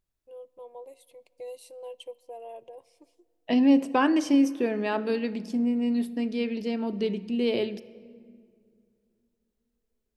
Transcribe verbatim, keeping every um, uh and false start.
Unutmamalıyız çünkü güneş ışınları çok zararlı. Evet, ben de şey istiyorum ya, böyle bikininin üstüne giyebileceğim o delikli elbise